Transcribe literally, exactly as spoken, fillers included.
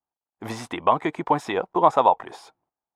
Visitez banque q point c a pour en savoir plus.